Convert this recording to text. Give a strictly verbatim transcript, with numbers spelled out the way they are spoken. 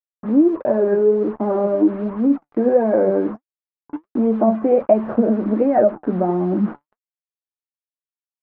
vous, euh, vous dites que euh, il est censé être vrai alors que ben